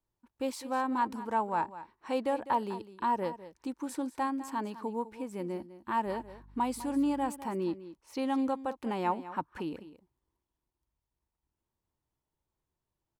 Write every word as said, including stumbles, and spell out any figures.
पेशवा माधवरावआ हैदर आली आरो तिपु सुल्तान सानैखौबो फेजेनो आरो माइसुरनि राजधानी श्रीरंगपटनायाव हाबफैयो।